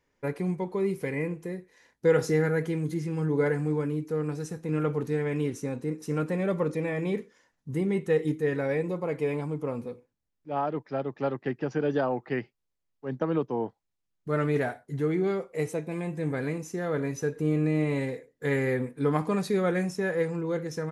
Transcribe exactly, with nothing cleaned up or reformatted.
verdad que es un poco diferente, pero sí es verdad que hay muchísimos lugares muy bonitos. No sé si has tenido la oportunidad de venir. Si no, ti- si no has tenido la oportunidad de venir, dime y te, y te la vendo para que vengas muy pronto. Claro, claro, claro. ¿Qué hay que hacer allá? Ok. Cuéntamelo todo. Bueno, mira, yo vivo exactamente en Valencia. Valencia tiene, eh, lo más conocido de Valencia es un lugar que se llama